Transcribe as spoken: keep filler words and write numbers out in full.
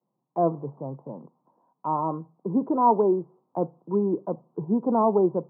of the sentence. Um, he can always uh, re, uh, he can always